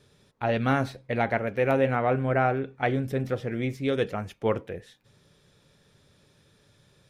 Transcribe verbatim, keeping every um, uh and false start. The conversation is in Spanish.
Además, en la carretera de Navalmoral hay un centro servicio de transportes.